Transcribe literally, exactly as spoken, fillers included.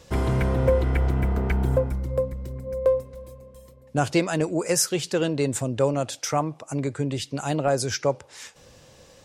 Nachdem eine U S-Richterin den von Donald Trump angekündigten Einreisestopp